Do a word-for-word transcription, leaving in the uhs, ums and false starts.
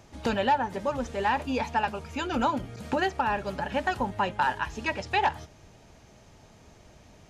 toneladas de polvo estelar y hasta la colección de Unknowns. Puedes pagar con tarjeta o con PayPal, así que ¿a qué esperas?